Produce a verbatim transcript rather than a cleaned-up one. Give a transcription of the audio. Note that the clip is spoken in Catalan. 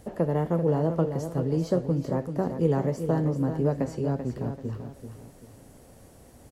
quedarà regulada pel que establix el contracte i la resta de normativa que siga aplicable.